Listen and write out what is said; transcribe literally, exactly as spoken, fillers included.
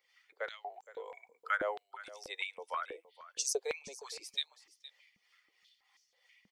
care au, care au divizie de inovare și să creăm un ecosistem.